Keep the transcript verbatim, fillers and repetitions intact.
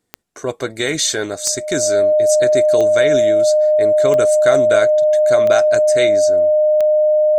Propagation of Sikhism, its ethical values and code of conduct to combat atheism.